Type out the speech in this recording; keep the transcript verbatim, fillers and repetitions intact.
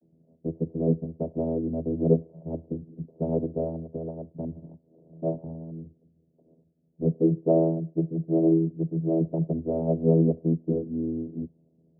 The situations that were, you know, they would have had to try to go on with their lives somehow. But, um, this is, uh, this is really, this is really something that I really appreciate you, you